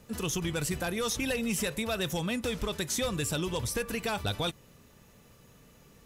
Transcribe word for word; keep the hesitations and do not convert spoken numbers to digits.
centros universitarios y la iniciativa de fomento y protección de salud obstétrica, la cual